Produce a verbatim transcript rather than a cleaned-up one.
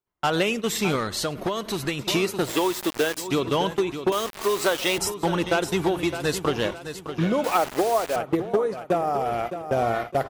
Além do senhor, são quantos dentistas ou estudantes de odonto e quantos agentes comunitários envolvidos nesse projeto? No, agora, depois da, da, da